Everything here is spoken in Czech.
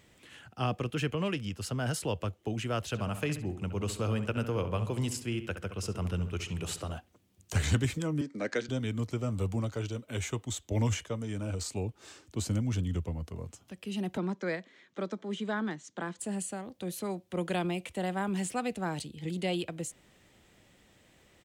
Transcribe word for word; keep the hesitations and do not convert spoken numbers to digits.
A protože plno lidí to samé heslo pak používá třeba na Facebook nebo do svého internetového bankovnictví, tak takhle se tam ten útočník dostane. Takže bych měl mít na každém jednotlivém webu, na každém e-shopu s ponožkami jiné heslo. To si nemůže nikdo pamatovat. Taky, že nepamatuje. Proto používáme správce hesel. To jsou programy, které vám hesla vytváří. Hlídají, aby